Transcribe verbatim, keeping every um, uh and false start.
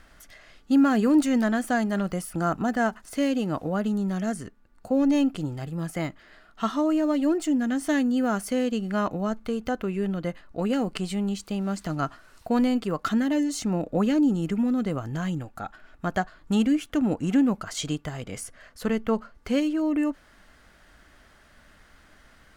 今よんじゅうななさいなのですが、まだ生理が終わりにならず、更年期になりません。母親はよんじゅうななさいには生理が終わっていたというので、親を基準にしていましたが、更年期は必ずしも親に似るものではないのか、また似る人もいるのか知りたいです。それと低用量